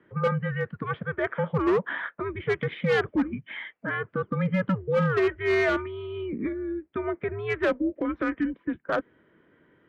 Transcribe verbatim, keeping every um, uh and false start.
বললাম যে যেহেতু তোমার সাথে দেখা হলো আমি বিষয়টা শেয়ার করি। তো তুমি যেহেতু বললে যে আমি তোমাকে নিয়ে যাব কনসালটেন্সির কাছে,